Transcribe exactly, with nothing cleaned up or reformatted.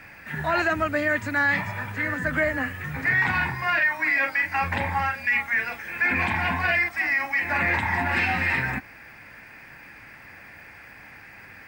All of them will be here tonight. Team was so great now.